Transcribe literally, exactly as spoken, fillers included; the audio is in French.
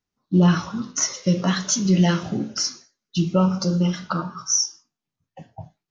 La route fait partie de la route du bord de mer Corse.